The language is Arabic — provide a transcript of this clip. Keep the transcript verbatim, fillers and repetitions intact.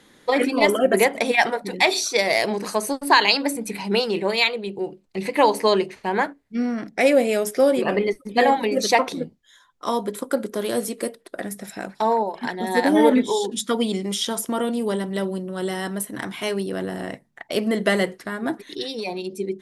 والله في حلو ناس والله. بس بجد هي ما بتبقاش متخصصة على العين، بس انت فاهماني اللي هو يعني بيبقوا الفكرة واصلة لك، فاهمة؟ امم ايوه، هي واصله لي. بيبقى بالنسبة هي الناس لهم اللي بتفكر، الشكل. اه بتفكر بالطريقه دي بجد بتبقى ناس تافهه قوي. اه بس انا هما ده مش بيبقوا. مش طويل، مش اسمراني ولا ملون ولا مثلا قمحاوي ولا ابن البلد، فاهمه؟ ايه يعني انت